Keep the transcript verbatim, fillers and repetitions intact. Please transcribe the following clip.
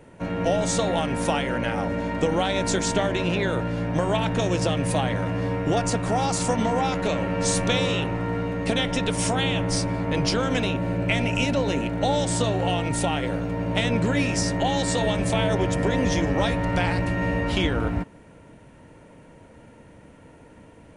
Also on fire now. The riots are starting here. Morocco is on fire. What's across from Morocco? Spain, connected to France and Germany and Italy, also on fire. And Greece, also on fire, which brings you right back here